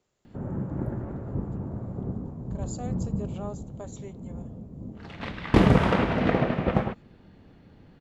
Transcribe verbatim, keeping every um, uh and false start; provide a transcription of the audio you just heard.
Красавица держалась до последнего.